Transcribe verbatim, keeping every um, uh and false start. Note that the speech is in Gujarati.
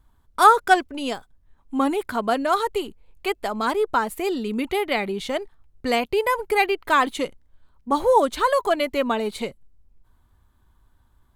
અકલ્પનીય! મને ખબર નહોતી કે તમારી પાસે limited addition platinum credit card છે. બહુ ઓછા લોકોને તે મળે છે.